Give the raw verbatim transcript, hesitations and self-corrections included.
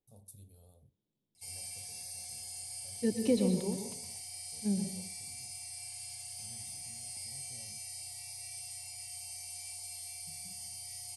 몇 개 정도? 응.